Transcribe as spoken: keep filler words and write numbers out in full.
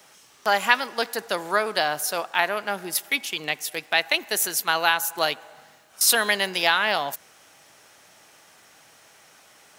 I haven't looked at the rota, so I don't know who's preaching next week, but I think this is my last like sermon in the aisle.